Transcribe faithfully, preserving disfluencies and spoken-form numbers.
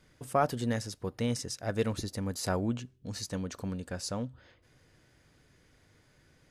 O fato de nessas potências haver um sistema de saúde, um sistema de comunicação